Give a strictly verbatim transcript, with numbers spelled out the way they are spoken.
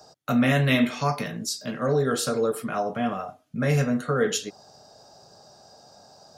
A man named Hawkins, an earlier settler from Alabama, may have encouraged the